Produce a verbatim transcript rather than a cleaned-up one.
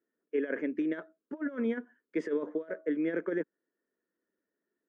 el Argentina-Polonia, que se va a jugar el miércoles